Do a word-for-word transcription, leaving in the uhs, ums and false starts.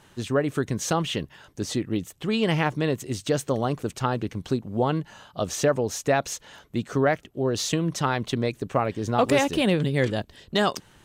is ready for consumption. The suit reads, three and a half minutes is just the length of time to complete one of several steps. The correct or assumed time to make the product is not okay, listed. Okay, I can't even hear that. Now,